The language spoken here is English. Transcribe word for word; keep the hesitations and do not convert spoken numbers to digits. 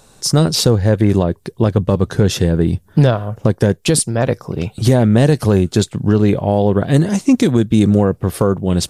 it's not so heavy like like a Bubba Kush heavy. No, like that. Just medically. Yeah, medically, just really all around. And I think it would be a more preferred one,